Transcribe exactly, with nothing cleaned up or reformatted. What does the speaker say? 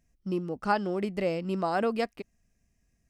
ನಿಮ್ ಮುಖ ನೋಡಿದ್ರೆ ನಿಮ್ ಆರೋಗ್ಯ ಕೆ